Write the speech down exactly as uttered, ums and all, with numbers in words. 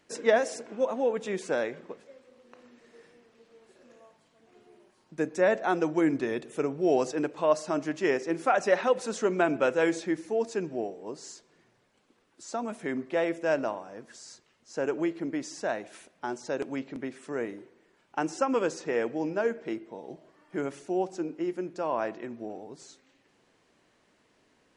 Yes, what, what would you say? The dead and the wounded for the wars in the past hundred years. In fact, it helps us remember those who fought in wars, some of whom gave their lives so that we can be safe and so that we can be free. And some of us here will know people who have fought and even died in wars.